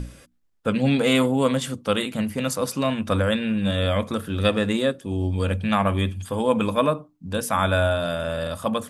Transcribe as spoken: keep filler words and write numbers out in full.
فالمهم ايه، وهو ماشي في الطريق كان في ناس اصلا طالعين آه، عطلة في الغابة ديت وراكنين عربيتهم، فهو بالغلط داس على، خبط